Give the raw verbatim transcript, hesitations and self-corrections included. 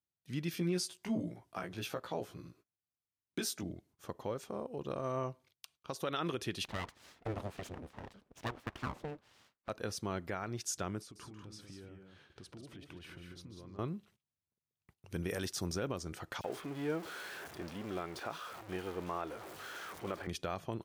Wie definierst du eigentlich Verkaufen? Bist du Verkäufer oder hast du eine andere Tätigkeit? Ich glaube, Verkaufen hat erstmal gar nichts damit zu tun, dass wir das beruflich durchführen müssen, sondern, wenn wir ehrlich zu uns selber sind, verkaufen wir den lieben langen Tag mehrere Male. Unabhängig davon,